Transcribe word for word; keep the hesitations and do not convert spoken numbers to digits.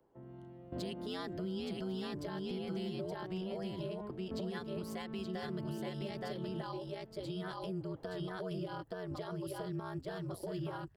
जेकियां दुइये दुइये जाते दे लोक भी होए लोक भी जियां कुसै भी धर्म कुसै भी धर्म लाओ जियां हिंदू धर्म होइया जां मुसलमान धर्म होइया